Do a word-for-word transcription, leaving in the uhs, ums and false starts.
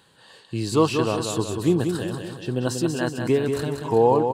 היא זו של הסובבים אתכם, שמנסים לאתגר אתכם כל